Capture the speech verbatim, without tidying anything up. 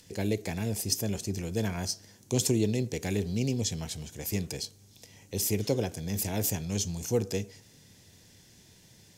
impecable canal alcista en los títulos de Nagas, construyendo impecables mínimos y máximos crecientes. Es cierto que la tendencia al alza no es muy fuerte,